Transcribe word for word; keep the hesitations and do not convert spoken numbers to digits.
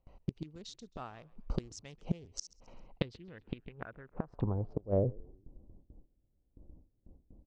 If you wish to buy, please make haste, as you are keeping other customers away.